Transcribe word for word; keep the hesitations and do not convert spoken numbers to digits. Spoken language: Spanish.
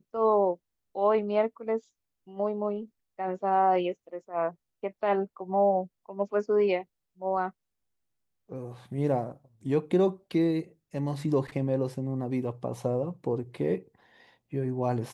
Todo hoy miércoles muy, muy cansada y estresada. ¿Qué tal? ¿Cómo, cómo fue su día? ¿Cómo va? Uf, mira, yo creo que hemos sido gemelos en una vida pasada porque yo igual